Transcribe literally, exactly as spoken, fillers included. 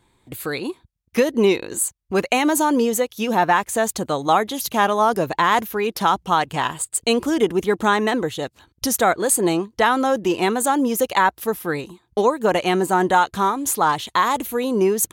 Free? Good news! With Amazon Music, you have access to the largest catalog of ad-free top podcasts included with your Prime membership. To start listening, download the Amazon Music app for free or go to amazon.com slash ad-free news